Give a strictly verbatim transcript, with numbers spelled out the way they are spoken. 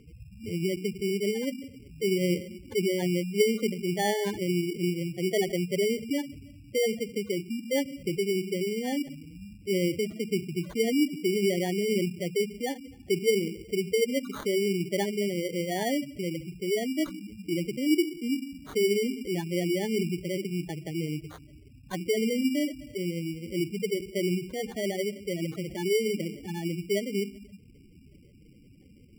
ya texto y demás, se, se presentada el, el, el, la conferencia, sean textos científicas, que te editorial, textos institucionales, que se diagramen en estrategia, que tienen criterios que se diferentes edades de los estudiantes y los estudiantes y se ven la realidad de los diferentes departamentos. Actualmente, eh, el Instituto de Televisión está a la vez de los acercamientos a los estudiantes